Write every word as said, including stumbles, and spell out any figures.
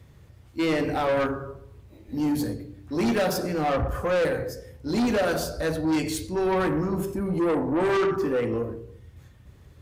in our music. Lead us in our prayers. Lead us as we explore and move through your word today, Lord.